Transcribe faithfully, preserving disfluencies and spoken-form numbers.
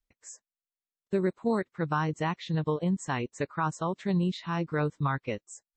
The report provides actionable insights across ultra-niche high-growth markets.